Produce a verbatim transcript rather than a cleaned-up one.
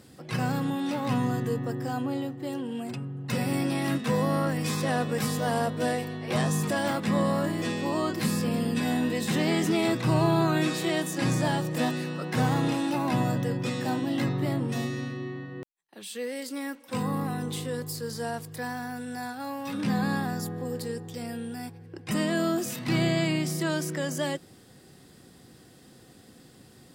Пока мы молоды, пока мы любимы, ты не бойся быть слабой. Я с тобой буду сильным, ведь жизнь не кончится завтра. Пока мы молоды, пока мы любимы, а жизнь не кончится завтра. Она у нас будет длинной, но ты успей все сказать.